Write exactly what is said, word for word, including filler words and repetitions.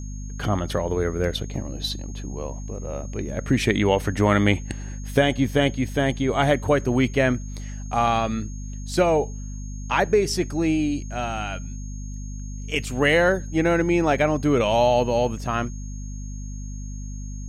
the comments are all the way over there, so I can't really see them too well. But uh, but yeah, I appreciate you all for joining me. Thank you, thank you, thank you. I had quite the weekend. Um, so I basically, uh, it's rare, you know what I mean? Like I don't do it all all the time.